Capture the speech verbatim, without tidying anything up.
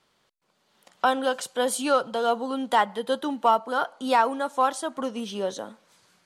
En l'expressió de la voluntat de tot un poble hi ha una força prodigiosa.